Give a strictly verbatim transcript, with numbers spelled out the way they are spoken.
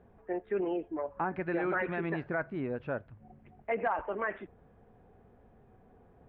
astensionismo. Anche delle ultime amministrative, certo. Esatto, ormai ci